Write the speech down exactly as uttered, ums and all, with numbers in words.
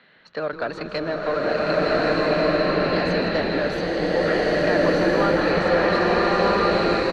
sitten orgaanisen kemian polymerkin ja sitten myös ikään kuin sen luonnollisen